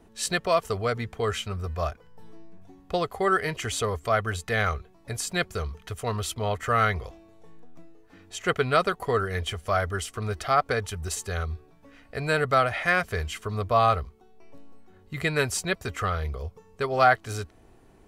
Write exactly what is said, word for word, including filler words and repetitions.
Snip off the webby portion of the butt. Pull a quarter inch or so of fibers down and snip them to form a small triangle. Strip another quarter inch of fibers from the top edge of the stem and then about a half inch from the bottom. You can then snip the triangle that will act as a